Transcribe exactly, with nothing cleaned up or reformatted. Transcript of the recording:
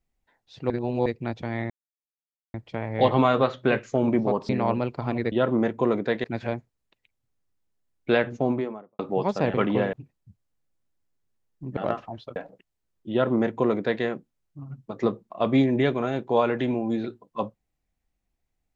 Slow वो देखना चाहें, और चाहे हमारे पास प्लेटफॉर्म भी बहुत बहुत सी हैं। नॉर्मल कहानी यार मेरे को लगता है कि देखना चाहें, प्लेटफॉर्म भी हमारे पास बहुत बहुत सारे सारे बढ़िया बिल्कुल है है ना। प्लेटफॉर्म्स है। यार मेरे को लगता है कि मतलब अभी इंडिया को ना क्वालिटी मूवीज अब